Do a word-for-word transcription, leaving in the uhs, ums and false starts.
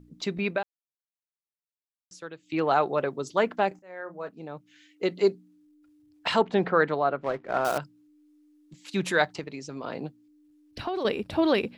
to be back, sort of feel out what it was like back there. What, you know, it, it helped encourage a lot of like uh, future activities of mine. Totally, totally.